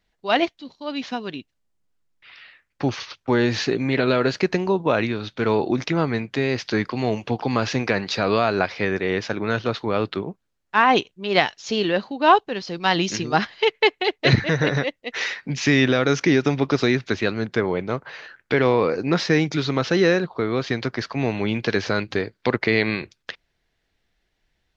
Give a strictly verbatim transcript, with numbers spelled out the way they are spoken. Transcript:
¿Cuál es tu hobby favorito? Puf, pues eh, mira, la verdad es que tengo varios, pero últimamente estoy como un poco más enganchado al ajedrez. ¿Alguna vez lo has jugado tú? Ay, mira, sí, lo he jugado, pero soy Ujú. malísima. Sí, la verdad es que yo tampoco soy especialmente bueno, pero no sé, incluso más allá del juego, siento que es como muy interesante, porque